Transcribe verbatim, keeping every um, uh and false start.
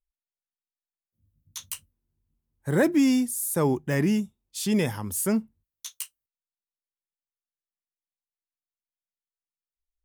Rabi sau ɗari shi ne hamsin.